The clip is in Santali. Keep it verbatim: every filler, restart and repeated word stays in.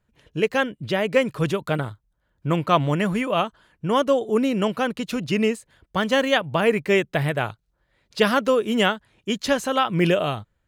ᱞᱮᱠᱟᱱ ᱡᱟᱭᱜᱟᱧ ᱠᱷᱚᱡᱚᱜ ᱠᱟᱱᱟ ᱾ ᱱᱚᱝᱠᱟ ᱢᱚᱱᱮ ᱦᱩᱭᱩᱜᱼᱟ ᱱᱚᱶᱟ ᱫᱚ ᱩᱱᱤ ᱱᱚᱝᱠᱟᱱ ᱠᱤᱪᱷᱩ ᱡᱤᱱᱤᱥ ᱯᱟᱸᱡᱟ ᱨᱮᱭᱟᱜ ᱵᱟᱭ ᱨᱤᱠᱟᱹᱭᱮᱫ ᱛᱟᱦᱮᱸᱫᱼᱟ ᱡᱟᱦᱟᱸ ᱫᱚ ᱤᱧᱟᱹᱜ ᱤᱪᱪᱷᱟᱹ ᱥᱟᱞᱟᱜ ᱢᱤᱞᱟᱹᱜᱼᱟ ᱾